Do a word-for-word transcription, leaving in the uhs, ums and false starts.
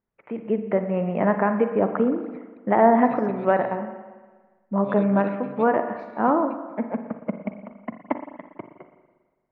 كتير جدا يعني، انا كان عندي في يقين لا انا هاكل الورقة. ما هو كان ملفوف ورقة اه.